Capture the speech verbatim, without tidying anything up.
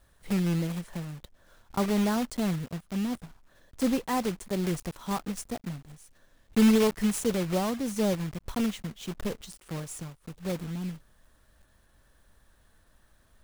whom you may have heard, I will now tell you of another, to be added to the list of heartless stepmothers, whom you will consider well deserving the punishment she purchased for herself with ready money.